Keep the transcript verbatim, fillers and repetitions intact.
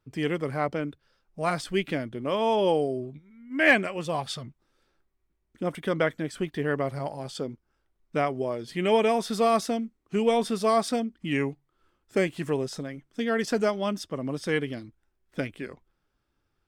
theater that happened last weekend. And oh, man, that was awesome. You'll have to come back next week to hear about how awesome that was. You know what else is awesome? Who else is awesome? You. Thank you for listening. I think I already said that once, but I'm going to say it again. Thank you.